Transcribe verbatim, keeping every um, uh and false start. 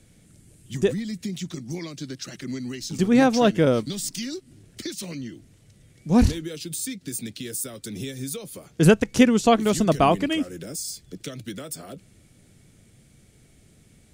You did, really think you could roll onto the track and win races? Did we have no like a no skill? Piss on you. What? Maybe I should seek this Nikias out and hear his offer. Is that the kid who was talking if to us on the balcony? Us, it can't be that hard.